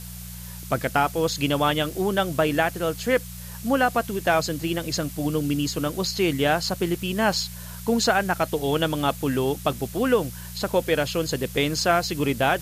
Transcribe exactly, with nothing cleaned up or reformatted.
Pagkatapos ginawa niyang unang bilateral trip mula pa two thousand three ng isang punong ministro ng Australia sa Pilipinas, kung saan nakatuon ang mga pulo, pagpupulong sa kooperasyon sa depensa, seguridad